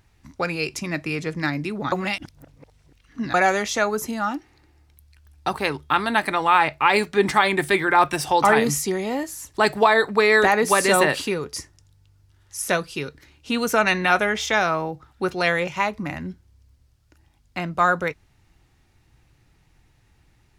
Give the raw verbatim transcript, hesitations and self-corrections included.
twenty eighteen at the age of ninety-one. No. What other show was he on? Okay, I'm not gonna lie. I've been trying to figure it out this whole time. Are you serious? Like, why, where, that is what so is it? cute. So cute. He was on another show with Larry Hagman and Barbara.